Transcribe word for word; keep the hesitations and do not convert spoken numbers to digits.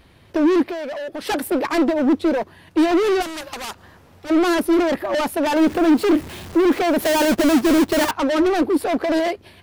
wiilkayga oo shakhsi gacanta ugu jiro iyo wiil la madaba ilmahaas yarka waa sagaal iyo toban jir wiilkayga sagaal iyo toban jir jira agooniman ku soo kariyay